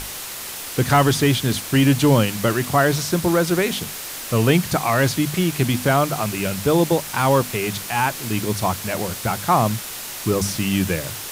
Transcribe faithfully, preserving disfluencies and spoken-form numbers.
The conversation is free to join, but requires a simple reservation. The link to R S V P can be found on the Unbillable Hour page at legal talk network dot com. We'll see you there.